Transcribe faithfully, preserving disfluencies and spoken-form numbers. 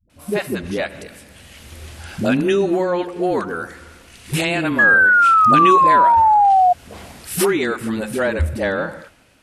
Fifth objective. A new world order can emerge. A new era. Freer from the threat of terror.